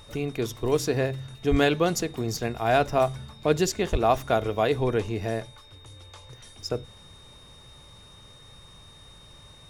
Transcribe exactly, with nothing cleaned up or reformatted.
तीन के उस गिरोह से है जो मेलबर्न से क्वींसलैंड आया था और जिसके खिलाफ कार्रवाई हो रही है।